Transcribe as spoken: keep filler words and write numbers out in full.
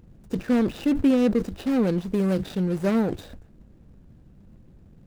So Trump should be able to challenge the election result.